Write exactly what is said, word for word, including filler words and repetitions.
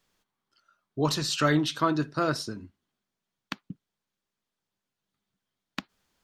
What a strange kind of person!